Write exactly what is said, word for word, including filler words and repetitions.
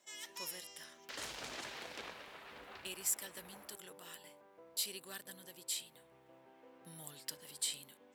Povertà e riscaldamento globale ci riguardano da vicino, molto da vicino.